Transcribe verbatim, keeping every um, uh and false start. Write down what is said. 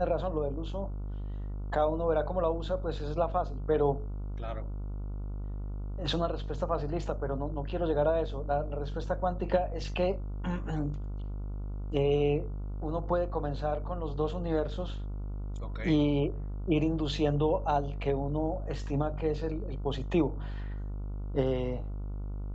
razón, lo del uso, cada uno verá cómo la usa, pues esa es la fácil, pero claro, es una respuesta facilista, pero no, no quiero llegar a eso. La, la respuesta cuántica es que eh, uno puede comenzar con los dos universos, okay, y ir induciendo al que uno estima que es el, el positivo. Eh,